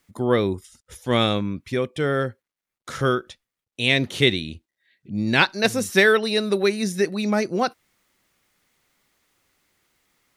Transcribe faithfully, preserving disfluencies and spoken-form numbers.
growth from Piotr, Kurt, and Kitty. Not necessarily in the ways that we might want.